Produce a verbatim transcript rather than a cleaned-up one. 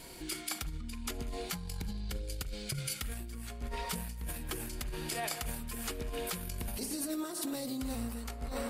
This is a match made in heaven.